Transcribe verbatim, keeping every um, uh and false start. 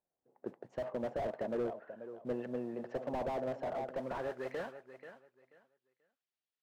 بتسافروا مثلا او بتعملوا من من اللي بتسافروا مع بعض مثلا او بتعملوا حاجات زي كده؟